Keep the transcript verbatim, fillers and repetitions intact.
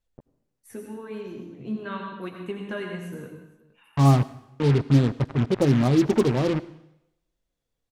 すごいいいな、ここ行ってみたいです。はい、そうですね。確かに世界にああいうところがある